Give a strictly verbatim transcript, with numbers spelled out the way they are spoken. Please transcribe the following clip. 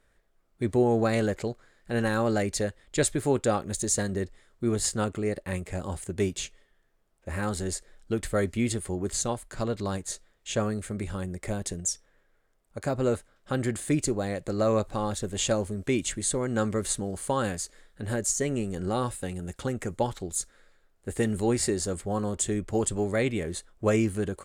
We bore away a little, and an hour later, just before darkness descended, we were snugly at anchor off the beach. The houses looked very beautiful, with soft-coloured lights showing from behind the curtains. A couple of hundred feet away at the lower part of the shelving beach we saw a number of small fires, and heard singing and laughing and the clink of bottles. The thin voices of one or two portable radios wavered across